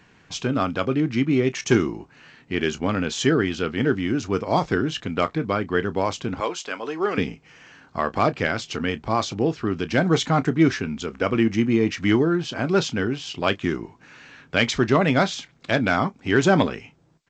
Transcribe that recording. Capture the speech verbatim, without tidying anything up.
On W G B H two. It is one in a series of interviews with authors conducted by Greater Boston host Emily Rooney. Our podcasts are made possible through the generous contributions of W G B H viewers and listeners like you. Thanks for joining us. And now, here's Emily.